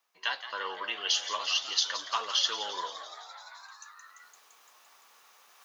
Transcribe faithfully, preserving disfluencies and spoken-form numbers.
per a obrir les flors i escampar la seua olor.